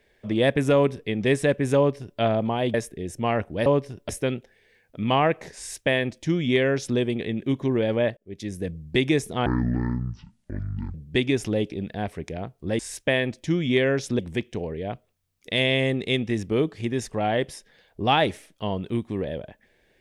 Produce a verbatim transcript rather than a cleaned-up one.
The episode, in this episode, uh, my guest is Mark Weston. Mark spent two years living in Ukerewe, which is the biggest island, biggest lake in Africa. Lake spent two years Lake Victoria. And in this book, he describes life on Ukerewe.